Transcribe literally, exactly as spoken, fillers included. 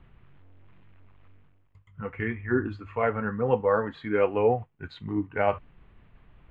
Okay, here is the five hundred millibar. We see that low. It's moved out